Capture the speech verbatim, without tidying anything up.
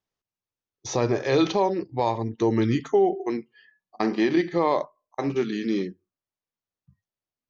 Seine Eltern waren Domenico und Angelica Angelini.